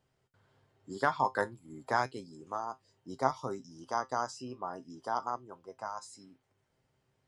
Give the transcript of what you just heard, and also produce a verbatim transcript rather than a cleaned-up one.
而家學緊瑜伽嘅姨媽，而家去宜家家私買宜家啱用嘅家私